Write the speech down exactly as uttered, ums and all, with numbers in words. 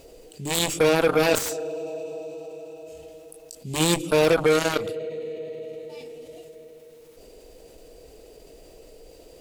B for bus. B for bird.